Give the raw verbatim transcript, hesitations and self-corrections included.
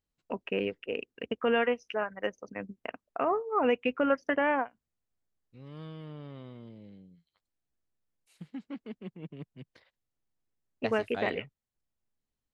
Ok, ok. ¿De qué color es la bandera de Estados Unidos mexicana? Oh, ¿de qué color será? Mm. Igual Casi que Italia. fallo.